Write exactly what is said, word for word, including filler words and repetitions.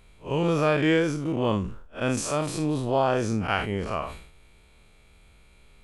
Owen's idea is a good one, and Stephen was wise in backing it up.